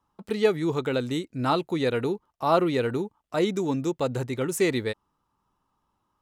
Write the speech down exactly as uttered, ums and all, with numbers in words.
ಜನಪ್ರಿಯ ವ್ಯೂಹಗಳಲ್ಲಿ ನಾಲ್ಕು ಎರಡು, ಆರು ಎರಡು, ಐದು ಒಂದು ಪದ್ಧತಿಗಳು ಸೇರಿವೆ.